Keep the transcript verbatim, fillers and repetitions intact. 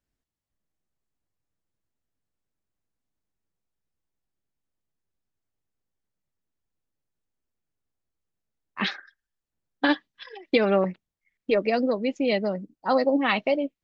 À, hiểu rồi, hiểu cái ông Dầu bê xê rồi, ông ấy cũng hài phết đi.